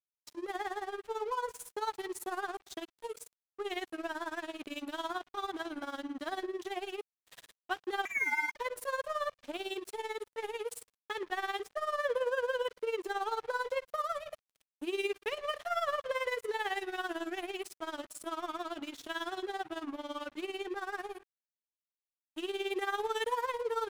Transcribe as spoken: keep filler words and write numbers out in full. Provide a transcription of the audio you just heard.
Never was thought in such a case, with riding upon a London jade. But now pence of a painted face, and bands the lewd queens of London fine. He fain would have let his nag run a race, but saw he shall never more be mine. He now would angle